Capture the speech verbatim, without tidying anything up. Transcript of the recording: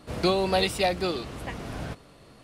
Go Malaysia, go.